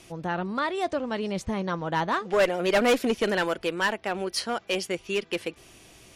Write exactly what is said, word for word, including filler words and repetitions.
María Torremarín está enamorada. Bueno, mira, una definición del amor que marca mucho es decir que efectivamente